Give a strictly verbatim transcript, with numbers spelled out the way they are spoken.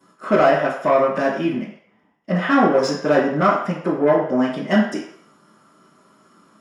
could I have thought of that evening? And how was it that I did not think the world blank and empty?